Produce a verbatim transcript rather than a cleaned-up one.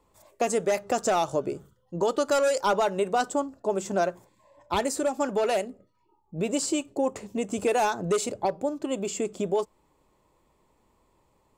কাছে ব্যাখ্যা চাওয়া হবে। গতকালই আবার নির্বাচন কমিশনার আনিসুর রহমান বলেন, বিদেশি কূটনীতিকেরা দেশের অভ্যন্তরীণ বিষয়ে কী বল